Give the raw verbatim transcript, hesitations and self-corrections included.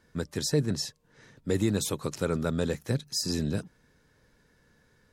ettirseydiniz, Medine sokaklarında melekler sizinle